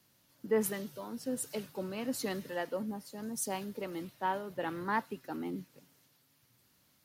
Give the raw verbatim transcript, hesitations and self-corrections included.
Desde entonces, el comercio entre las dos naciones se ha incrementado dramáticamente.